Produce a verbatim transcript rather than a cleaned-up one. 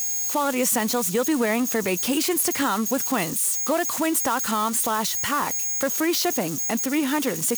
Quality essentials you'll be wearing for vacations to come with Quince. Go to quince dot com slash pack for free shipping and three sixty